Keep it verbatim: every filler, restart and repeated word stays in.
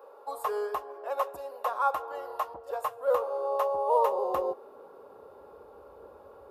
Anything that happens, just pray.